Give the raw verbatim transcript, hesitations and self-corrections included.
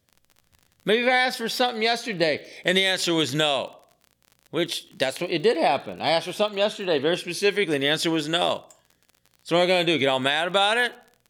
Maybe I asked for something yesterday and the answer was no. Which, that's what it did happen. I asked for something yesterday very specifically and the answer was no. So what am I going to do? Get all mad about it?